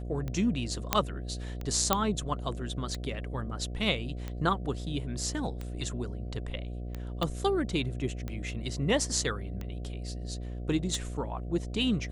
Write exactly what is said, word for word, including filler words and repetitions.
or duties of others decides what others must get or must pay, not what he himself is willing to pay. Authoritative distribution is necessary in many cases, but it is fraught with danger.